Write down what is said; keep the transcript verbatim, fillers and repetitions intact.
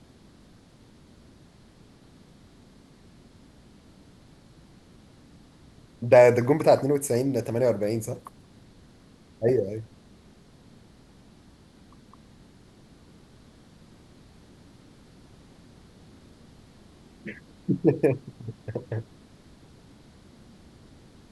ده ده الجون بتاع اتنين وتسعين تمانية واربعين صح؟ ايوه ايوه.